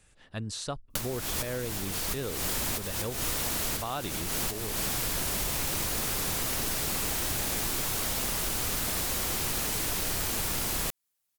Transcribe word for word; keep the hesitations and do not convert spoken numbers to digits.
and sup more sparingly still for the health body is poor.